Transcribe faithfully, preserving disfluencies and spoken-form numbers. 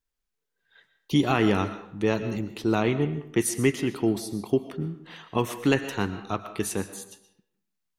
Die Eier werden in kleinen bis mittelgroßen Gruppen auf Blättern abgesetzt.